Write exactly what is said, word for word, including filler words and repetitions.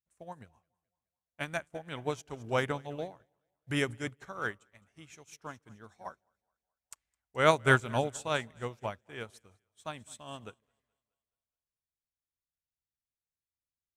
formula. And that formula was to wait on the Lord. Be of good courage, and he shall strengthen your heart. Well, there's an old saying that goes like this. The same son that